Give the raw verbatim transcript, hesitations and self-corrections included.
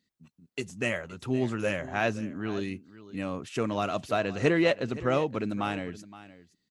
it's there. The tools are there. Hasn't really, you know, shown a lot of upside as a hitter yet, as a pro, but in the minors,